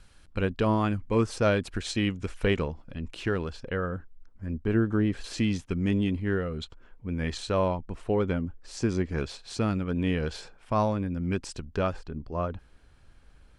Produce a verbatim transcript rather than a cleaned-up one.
But at dawn, both sides perceived the fatal and cureless error, and bitter grief seized the minion heroes when they saw before them Cyzicus, son of Aeneas, fallen in the midst of dust and blood.